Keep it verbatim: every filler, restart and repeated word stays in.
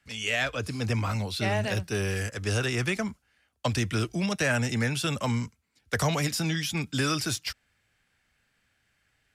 Ja, og det, men det er mange år siden, ja, at, øh, at vi havde det. Jeg ved ikke, om, om det er blevet umoderne i mellemtiden, om der kommer hele tiden ny sådan ledelses...